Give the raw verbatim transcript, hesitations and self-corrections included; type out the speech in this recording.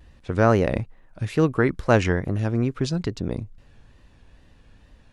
Chevalier, I feel great pleasure in having you presented to me.